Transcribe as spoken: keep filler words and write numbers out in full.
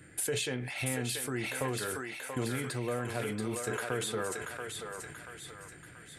efficient hands-free coder, you'll need to learn how to move the cursor.